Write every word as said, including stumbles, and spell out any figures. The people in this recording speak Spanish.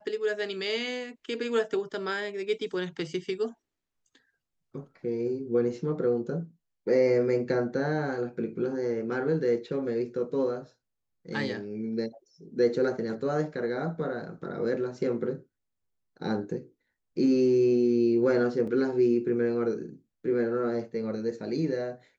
películas de anime, ¿qué películas te gustan más? ¿De qué tipo en específico? Ok, buenísima pregunta. Eh, me encantan las películas de Marvel, de hecho me he visto todas. Ah, ya. En- de, de hecho las tenía todas descargadas para, para verlas siempre, antes. Y bueno, siempre las vi primero en orden, primero no, este, en orden de salida.